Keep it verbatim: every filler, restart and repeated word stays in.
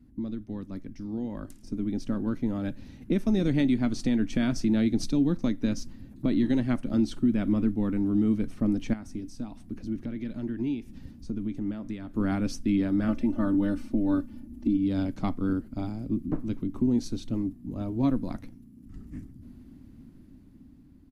motherboard like a drawer so that we can start working on it. If, on the other hand, you have a standard chassis, now you can still work like this, but you're going to have to unscrew that motherboard and remove it from the chassis itself, because we've got to get underneath so that we can mount the apparatus, the uh, mounting hardware for the uh, copper uh, liquid cooling system uh, water block.